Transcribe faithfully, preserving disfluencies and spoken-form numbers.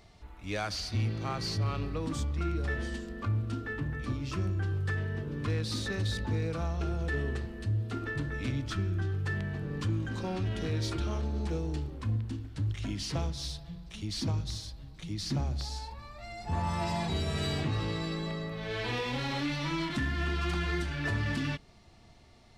Y así pasan los días y yo desesperado y tú, tú contestando quizás, quizás, quizás.